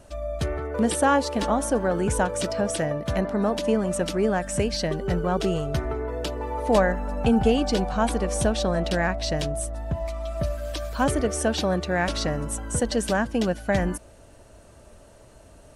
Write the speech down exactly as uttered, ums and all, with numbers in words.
Massage can also release oxytocin and promote feelings of relaxation and well-being. four. Engage in positive social interactions. Positive social interactions, such as laughing with friends,